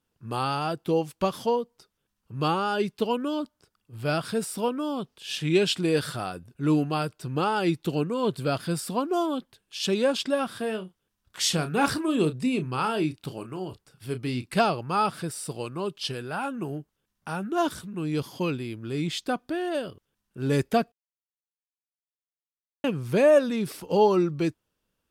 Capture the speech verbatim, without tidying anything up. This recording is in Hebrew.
מה טוב פחות, מה היתרונות והחסרונות שיש לאחד, לעומת מה היתרונות והחסרונות שיש לאחר. כשאנחנו יודעים מה היתרונות ובעיקר מה החסרונות שלנו, אנחנו יכולים להשתפר, לתקן ולפעול